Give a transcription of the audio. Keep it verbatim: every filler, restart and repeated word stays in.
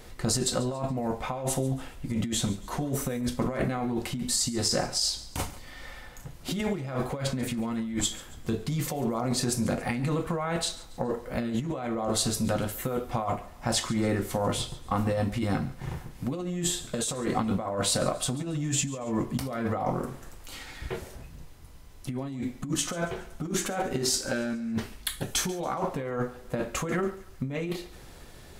because it's a lot more powerful. You can do some cool things, but right now we'll keep C S S. Here we have a question if you want to use the default routing system that Angular provides or a U I router system that a third part has created for us on the N P M. We'll use, uh, sorry, on the Bower setup. So we'll use U I router. Do you want to use Bootstrap? Bootstrap is um, a tool out there that Twitter made